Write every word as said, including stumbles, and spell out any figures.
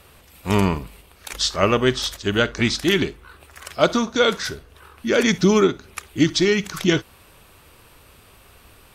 Хм, стало быть, тебя крестили? А то как же, я не турок, и в церковь я